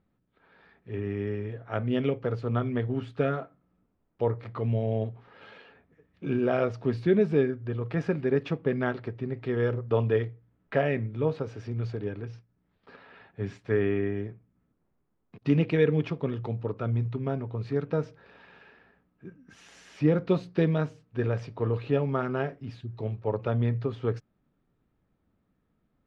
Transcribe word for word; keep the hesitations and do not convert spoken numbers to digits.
Eh, a mí en lo personal me gusta porque como las cuestiones de, de lo que es el derecho penal que tiene que ver donde caen los asesinos seriales, este, tiene que ver mucho con el comportamiento humano, con ciertas, ciertos temas de la psicología humana y su comportamiento, su